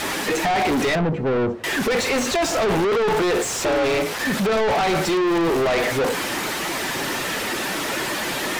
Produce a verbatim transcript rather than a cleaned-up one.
attack and damage rolls, which is just a little bit silly, though I do like the